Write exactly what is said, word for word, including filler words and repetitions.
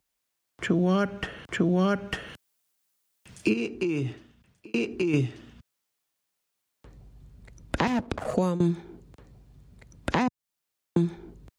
to what, to what, ee, ee, Babquam, Babquam.